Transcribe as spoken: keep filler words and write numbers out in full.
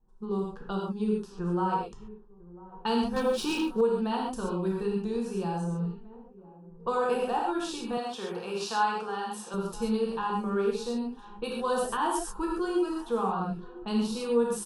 look of mute delight, and her cheek would mantle with enthusiasm. Or if ever she ventured a shy glance of timid admiration, it was as quickly withdrawn, and she would